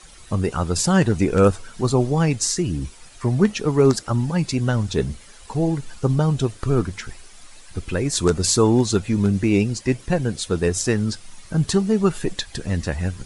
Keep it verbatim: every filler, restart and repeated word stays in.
On the other side of the earth was a wide sea, from which arose a mighty mountain, called the Mount of Purgatory, the place where the souls of human beings did penance for their sins until they were fit to enter heaven.